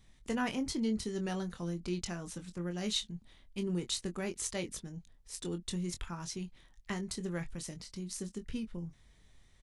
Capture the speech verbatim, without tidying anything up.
Then I entered into the melancholy details of the relation in which the great statesman stood to his party and to the representatives of the people.